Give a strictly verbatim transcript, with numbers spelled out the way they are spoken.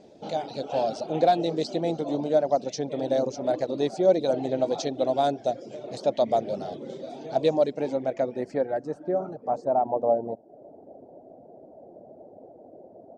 Che cosa? Un grande investimento di un milione quattrocentomila euro sul mercato dei fiori che dal millenovecentonovanta è stato abbandonato. Abbiamo ripreso il mercato dei fiori, la gestione, passerà molto probabilmente